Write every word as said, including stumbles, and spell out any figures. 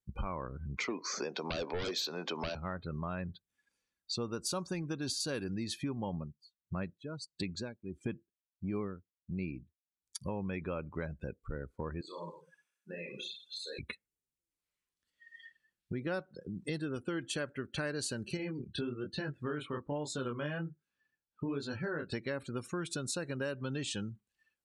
power and truth into my voice and into my heart and mind, so that something that is said in these few moments might just exactly fit your need. Oh, may God grant that prayer for his own name's sake. We got into the third chapter of Titus and came to the tenth verse where Paul said, a man who is a heretic after the first and second admonition